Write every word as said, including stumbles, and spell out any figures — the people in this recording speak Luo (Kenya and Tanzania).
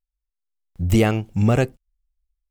Dhiang' marach